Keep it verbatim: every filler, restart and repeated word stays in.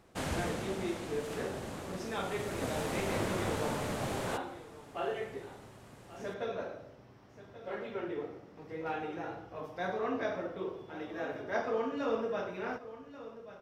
Update பண்ணிருக்காங்க. பதினெட்டு September twenty twenty one ஓகேங்களா? அன்னைக்கு தான் பேப்பர் ஒன் பேப்பர் டூ அன்னைக்கு தான் இருக்கு. பேப்பர் ஒன்ல வந்து பாத்தீங்கன்னா